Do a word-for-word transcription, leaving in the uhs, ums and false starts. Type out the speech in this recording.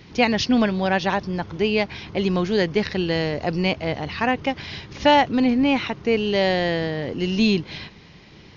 تاعنا شنو من المراجعات النقدية اللي موجودة داخل أبناء الحركة. فمن هنا حتى الليل